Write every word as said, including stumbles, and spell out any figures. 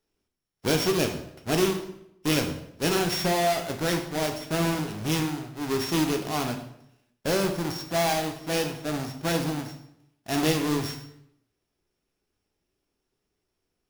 Verse eleven, twenty, eleven. Then I saw a great white throne, and him who was seated on it. Earth and sky fled from his presence, and there was